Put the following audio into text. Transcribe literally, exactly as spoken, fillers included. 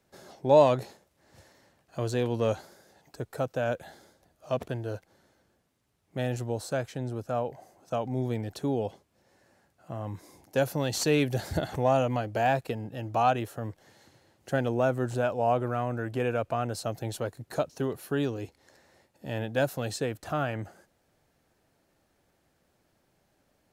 log, I was able to, to cut that up into manageable sections without, without moving the tool. Um, definitely saved a lot of my back and, and body from trying to leverage that log around or get it up onto something so I could cut through it freely. And it definitely saved time.